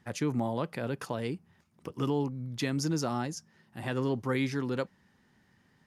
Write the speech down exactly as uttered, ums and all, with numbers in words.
statue of Moloch out of clay, put little gems in his eyes, and had a little brazier lit up.